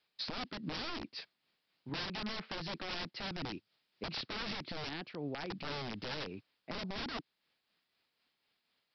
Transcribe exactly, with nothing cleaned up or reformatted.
Sleep at night. Regular physical activity. Exposure to natural light during the day. And avoid